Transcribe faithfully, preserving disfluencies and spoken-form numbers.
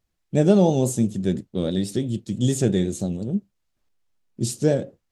Neden olmasın ki dedik böyle, işte gittik, lisedeydi sanırım. İşte